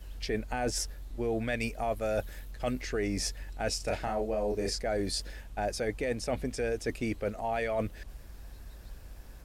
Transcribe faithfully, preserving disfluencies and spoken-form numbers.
as will many other countries, as to how well this goes. Uh, so again, something to, to keep an eye on.